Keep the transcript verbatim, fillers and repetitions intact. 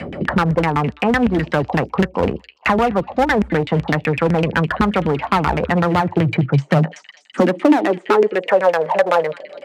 come down and do so quite quickly. However, core inflation pressures remain uncomfortably high and are likely to persist. So the Fed is starting to turn on headline inflation.